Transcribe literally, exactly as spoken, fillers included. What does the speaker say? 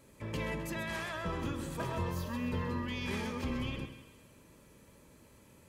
Can't tell the false from the real.